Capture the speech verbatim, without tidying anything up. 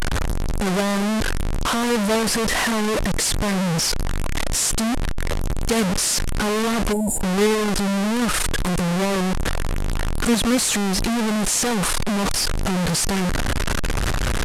Around, high-vaulted hell expands. Steep, dense, a labyrinth walled and roofed with a wall, whose mysteries even itself not understand.